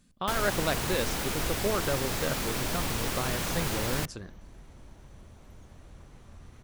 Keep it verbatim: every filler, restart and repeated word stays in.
I recollect this because the poor devil's death was accompanied by a singular incident.